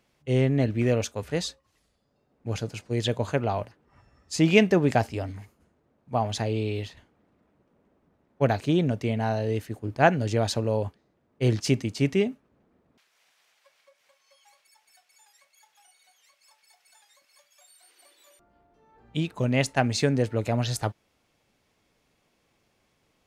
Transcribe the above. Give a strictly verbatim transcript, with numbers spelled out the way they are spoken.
en el vídeo de los cofres. Vosotros podéis recogerlo ahora. Siguiente ubicación. Vamos a ir por aquí. No tiene nada de dificultad. Nos lleva solo el Chiti Chiti. Y con esta misión desbloqueamos esta